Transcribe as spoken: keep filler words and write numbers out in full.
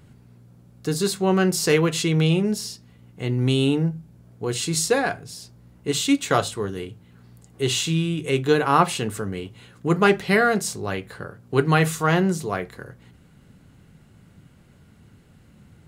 Does this woman say what she means and mean what she says? Is she trustworthy? Is she a good option for me? Would my parents like her? Would my friends like her?